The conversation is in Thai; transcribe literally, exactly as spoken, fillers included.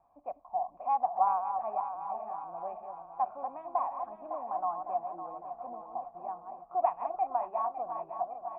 ที่เก็บของแค่แบบว่าขยายห้องน้ำนะเว้ยแต่คือแม่งแบบทั้งที่มึงมานอนเตียงกูเลยคือมึงขอหรือยังคือแบบแม่งเป็นมารยาทส่วนหนึ่ง